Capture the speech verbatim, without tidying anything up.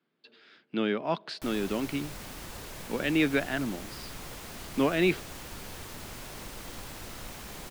nor your ox, nor your donkey, or any of your animals, nor any